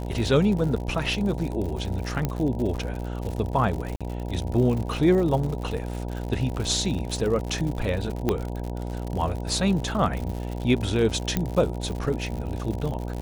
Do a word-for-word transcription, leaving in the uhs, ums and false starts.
It is only when the plashing of the oars in the tranquil water of the byway is borne clear along the cliff that he perceives there are two pairs at work, while at the same time he observes two boats approaching the little dock.